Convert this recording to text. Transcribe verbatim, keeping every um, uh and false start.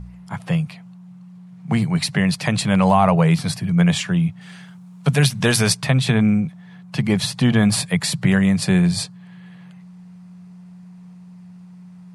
I think. We, we experience tension in a lot of ways in student ministry, but there's there's this tension to give students experiences